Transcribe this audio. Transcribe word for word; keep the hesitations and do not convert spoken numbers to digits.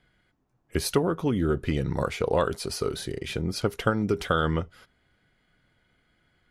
Historical European martial arts associations have turned the term